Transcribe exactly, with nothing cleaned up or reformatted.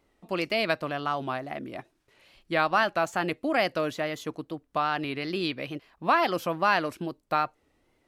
Pulit eivät ole laumaeläimiä. Ja vaeltaessaan ne puree toisiaan, jos joku tuppaa niiden liiveihin. Vaellus on vaellus, mutta